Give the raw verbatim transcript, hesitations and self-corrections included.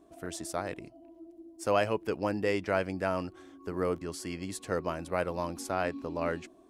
for society. So I hope that one day driving down the road, you'll see these turbines right alongside the large